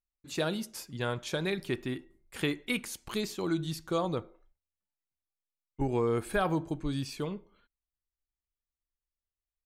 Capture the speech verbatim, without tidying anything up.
tier list, il y a un channel qui a été créé exprès sur le Discord pour euh, faire vos propositions.